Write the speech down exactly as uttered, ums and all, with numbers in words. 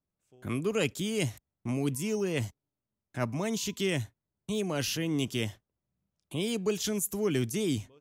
Дураки, мудилы, обманщики и мошенники. И большинство людей